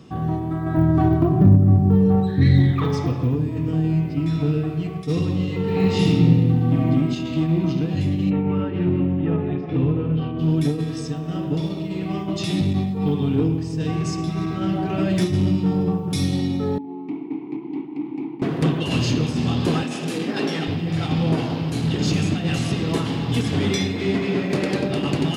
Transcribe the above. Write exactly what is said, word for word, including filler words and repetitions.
Спокойно и тихо, никто не кричит, птички уже не поют, пьяный сторож улегся на бок и молчит, он улегся и спит на краю. Ночью спокойствия нет никого, нечистая сила не спит.